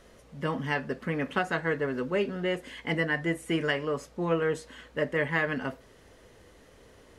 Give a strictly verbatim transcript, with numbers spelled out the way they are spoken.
don't have the premium. Plus I heard there was a waiting list, and then I did see like little spoilers that they're having a